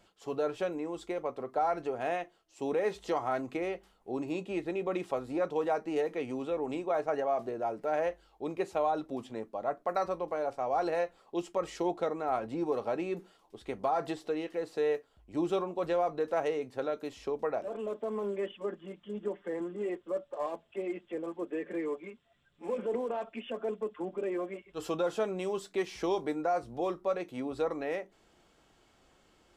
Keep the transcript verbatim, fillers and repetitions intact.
Sudarshan news के पत्रकार जो हैं सुरेश चौहान के, उन्हीं की इतनी बड़ी फजीयत हो जाती है कि यूजर उन्हीं को ऐसा जवाब दे डालता है उनके सवाल पूछने पर। अटपटा सा तो पहला सवाल है, उस पर शो करना अजीब और गरीब, उसके बाद जिस तरीके से यूजर उनको जवाब देता है, एक झलक इस शो पर डालें। लता मंगेशकर जी की जो फैमिली इस वक्त आपके इस चैनल को देख रही होगी, वो जरूर आपकी शक्ल पर थूक रही होगी। तो सुदर्शन न्यूज के शो बिंदास बोल पर एक यूजर ने